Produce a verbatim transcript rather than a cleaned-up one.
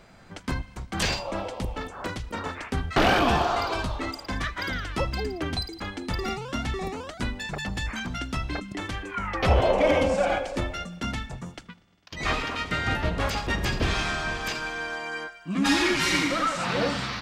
Luigi versus